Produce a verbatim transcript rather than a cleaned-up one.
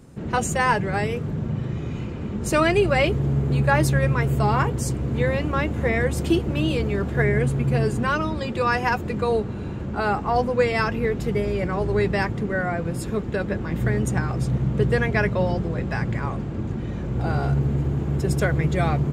How sad, right? So anyway, you guys are in my thoughts. You're in my prayers. Keep me in your prayers, because not only do I have to go uh, all the way out here today and all the way back to where I was hooked up at my friend's house, but then I got to go all the way back out uh, to start my job.